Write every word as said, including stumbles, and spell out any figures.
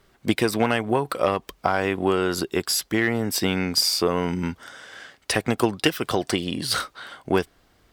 Because when I woke up, I was experiencing some technical difficulties with